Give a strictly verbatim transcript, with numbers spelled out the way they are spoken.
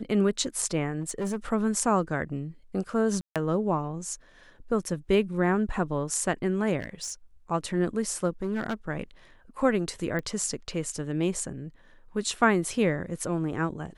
in which it stands is a Provençal garden, enclosed by low walls, built of big round pebbles set in layers, alternately sloping or upright, according to the artistic taste of the mason, which finds here its only outlet.